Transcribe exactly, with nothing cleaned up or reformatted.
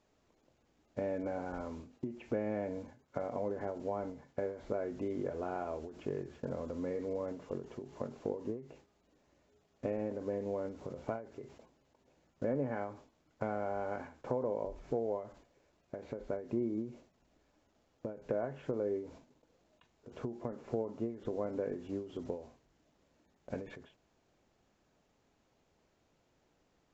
And um, each band uh, only have one S S I D allowed, which is, you know, the main one for the two point four gig and the main one for the five gig. But anyhow, uh, total of four S S I D, but actually the two point four gig is the one that is usable, and it's